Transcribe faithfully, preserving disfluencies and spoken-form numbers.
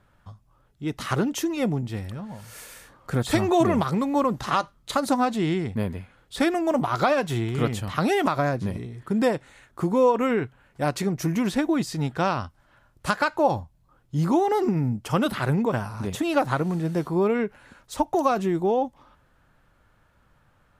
이게 다른 층의 문제예요. 그렇죠. 샌 거를 네. 막는 거는 다 찬성하지. 네네. 새는 거는 막아야지. 그렇죠. 당연히 막아야지. 네. 근데 그거를 야 지금 줄줄 새고 있으니까 다 깎어. 이거는 전혀 다른 거야. 네. 층위가 다른 문제인데 그거를 섞어가지고